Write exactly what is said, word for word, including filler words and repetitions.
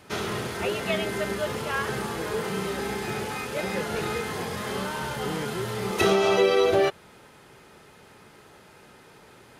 Are you getting some good shots? Interesting. Mm-hmm.